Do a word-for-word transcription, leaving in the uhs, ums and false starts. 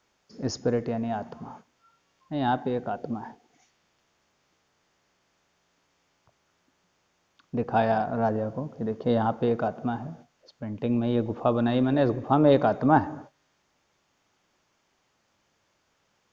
Spirit यानी आत्मा। यहाँ पे एक आत्मा है, दिखाया राजा को कि देखिए यहाँ पे एक आत्मा है। इस पेंटिंग में ये गुफा बनाई मैंने, इस गुफा में एक आत्मा है।